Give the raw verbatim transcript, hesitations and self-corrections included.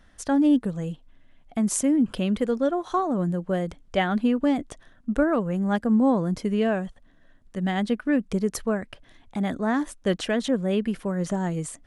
on eagerly, and soon came to the little hollow in the wood. Down he went, burrowing like a mole into the earth. The magic root did its work, and at last the treasure lay before his eyes.